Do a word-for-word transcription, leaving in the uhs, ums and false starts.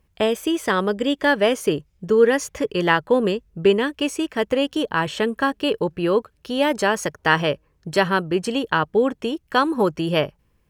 ऐसी सामग्री का वैसे दूरस्थ इलाकों में बिना किसी खतरे की आशंका के उपयोग किया जा सकता है जहाँ बिजली आपूर्ति कम होती है।